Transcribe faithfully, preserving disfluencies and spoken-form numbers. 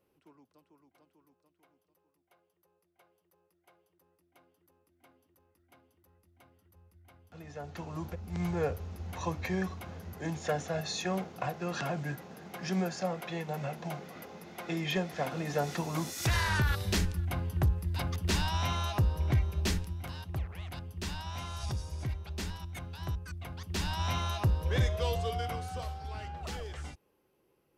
tour loop, dans tour loop, dans tour loop, dans tour loop, dans tour loop. Les entourloupes me procurent une sensation adorable. Je me sens bien dans ma peau et j'aime faire les entourloupes.